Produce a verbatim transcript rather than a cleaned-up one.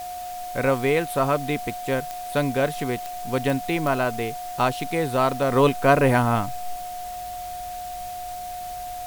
ਰਵੇਲ ਸਾਹਬ ਦੀ ਪਿਕਚਰ ਸੰਘਰਸ਼ ਵਿੱਚ ਵਜੰਤੀਮਾਲਾ ਦੇ ਆਸ਼ਿਕੇ-ਜ਼ਾਰ ਦਾ ਰੋਲ ਕਰ ਰਿਹਾ ਹਾਂ.